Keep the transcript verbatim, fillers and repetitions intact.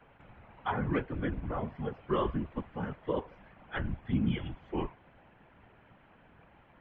I recommend browsers browsing for Firefox and Vimium for